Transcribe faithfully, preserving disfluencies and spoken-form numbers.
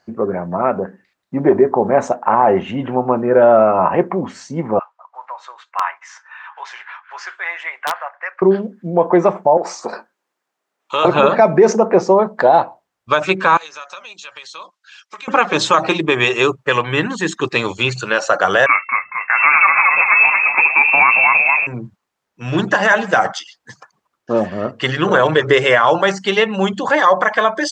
programada, e o bebê começa a agir de uma maneira repulsiva contra os seus pais. Ou seja, você foi rejeitado até por um, uma coisa falsa. Uhum. A cabeça da pessoa vai ficar. Vai ficar, exatamente, já pensou? Porque pra pessoa, aquele bebê, eu, pelo menos isso que eu tenho visto nessa galera, muita realidade. Uhum. Que ele não é um bebê real, mas que ele é muito real para aquela pessoa.